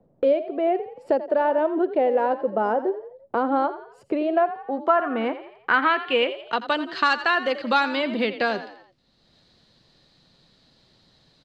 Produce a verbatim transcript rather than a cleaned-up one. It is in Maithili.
एक बेर सत्रारंभ कैलाक बाद अहाँ स्क्रीनक ऊपर में अहाँ के अपन खाता देखबा में भेटत।